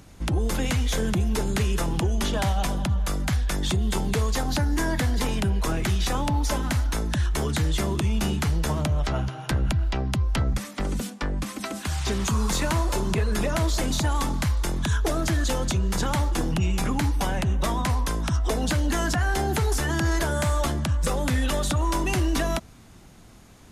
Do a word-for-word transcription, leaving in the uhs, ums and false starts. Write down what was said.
无非是名跟利放不下，心中有江山的人岂能快意潇洒，我只求与你共华发。剑出鞘，颜料谁笑，我只求今朝有你入怀抱，红尘客栈风似道，走雨落树鸣桥。